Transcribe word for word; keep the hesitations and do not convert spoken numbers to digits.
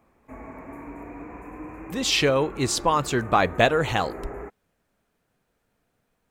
This show is sponsored by BetterHelp.